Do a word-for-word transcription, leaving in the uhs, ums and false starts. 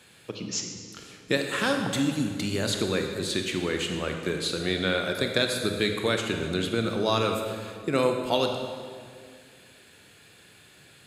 looking to see. Yeah, how do you de-escalate a situation like this? I mean, uh, I think that's the big question, and there's been a lot of, you know, polit-